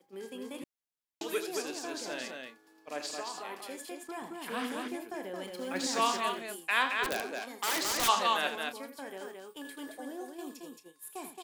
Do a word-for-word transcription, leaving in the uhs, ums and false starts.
Moving video. What is this saying? But I saw him. I saw him after that. I saw him after that. Into an oil painting sketch.